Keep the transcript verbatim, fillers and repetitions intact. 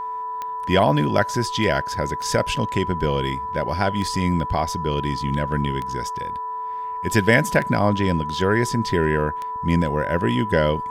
The all-new Lexus G X has exceptional capability that will have you seeing the possibilities you never knew existed. Its advanced technology and luxurious interior mean that wherever you go,